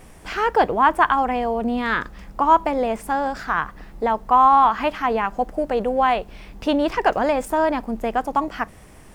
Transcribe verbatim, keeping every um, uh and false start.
ถ้าเกิดว่าจะเอาเร็วเนี่ยก็เป็นเลเซอร์ค่ะแล้วก็ให้ทายาควบคู่ไปด้วยทีนี้ถ้าเกิดว่าเลเซอร์เนี่ยคุณเจก็จะต้องพัก